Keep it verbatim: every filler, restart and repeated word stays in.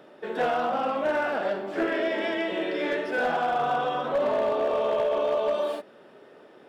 Down and drink it down.